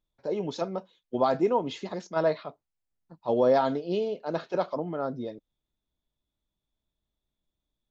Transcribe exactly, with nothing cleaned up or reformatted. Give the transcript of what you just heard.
اي مسمى. وبعدين هو مش في حاجه اسمها لائحه. هو يعني ايه انا اخترع قانون من عندي يعني؟